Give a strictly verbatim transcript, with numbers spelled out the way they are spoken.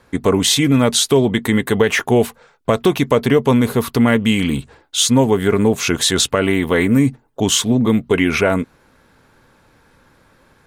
и парусины над столбиками кабачков, потоки потрепанных автомобилей, снова вернувшихся с полей войны к услугам парижан.